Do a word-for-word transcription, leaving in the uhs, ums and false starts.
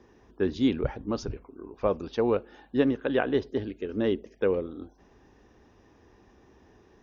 تسجيل واحد مصري يقول له فاضل شوا يعني قال لي علاش تهلك غنايتك توا